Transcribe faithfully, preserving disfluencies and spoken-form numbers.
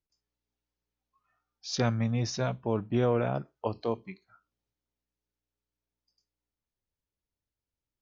Se administra por vía oral o tópica.